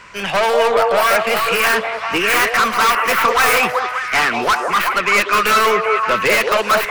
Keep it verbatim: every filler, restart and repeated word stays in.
Hold the orifice here, the air comes out this way, and what must the vehicle do? The vehicle must